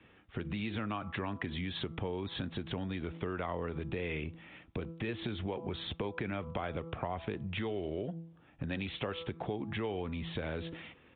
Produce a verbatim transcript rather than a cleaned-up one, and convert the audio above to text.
For these are not drunk as you suppose, since it's only the third hour of the day, but this is what was spoken of by the prophet Joel. And then he starts to quote Joel, and he says,